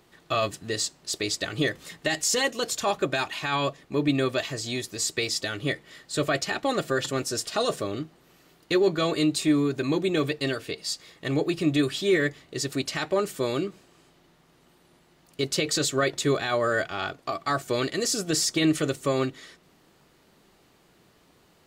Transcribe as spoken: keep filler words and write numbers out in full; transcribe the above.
of this space down here. That said, let's talk about how MobiNova has used this space down here. So if I tap on the first one, it says telephone, it will go into the MobiNova interface. And what we can do here is if we tap on phone, it takes us right to our, uh, our phone, and this is the skin for the phone.